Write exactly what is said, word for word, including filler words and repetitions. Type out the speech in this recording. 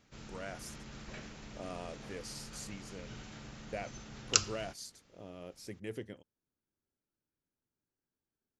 progressed uh, this season, that progressed uh, significantly.